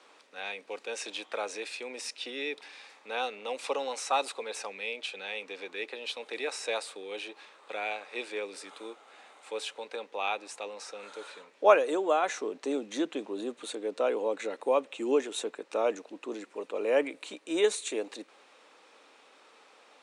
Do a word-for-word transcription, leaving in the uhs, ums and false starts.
né? A importância de trazer filmes que, né, não foram lançados comercialmente, né, em D V D, que a gente não teria acesso hoje para revê-los, e tu foste contemplado e está lançando o teu filme. Olha, eu acho, tenho dito inclusive para o secretário Roque Jacob, que hoje é o secretário de Cultura de Porto Alegre, que este, entre